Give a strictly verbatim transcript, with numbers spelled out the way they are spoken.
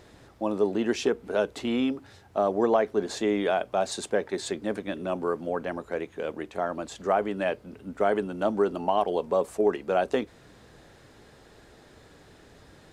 one of the leadership uh, team, uh, we're likely to see, uh, I suspect, a significant number of more Democratic uh, retirements, driving that, driving the number in the model above forty. But I think